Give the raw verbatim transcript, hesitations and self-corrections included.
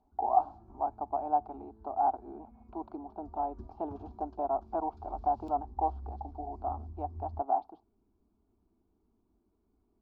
vaikkapa Eläkeliitto ry:n tutkimusten tai selvitysten perusteella tämä tilanne koskee, kun puhutaan iäkkäästä väestöstä.